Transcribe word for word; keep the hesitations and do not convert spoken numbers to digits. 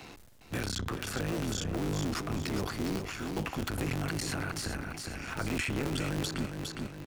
Godfrey z Bulonu v Antiochii, odkud vyhnali Saracen. A když jeruzalémský